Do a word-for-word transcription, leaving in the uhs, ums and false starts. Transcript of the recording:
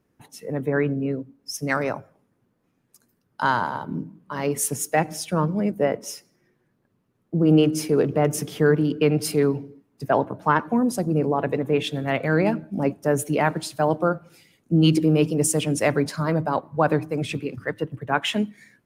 in a very new scenario. Um, I suspect strongly that we need to embed security into developer platforms. Like we need a lot of innovation in that area. Like, does the average developer need to be making decisions every time about whether things should be encrypted in production?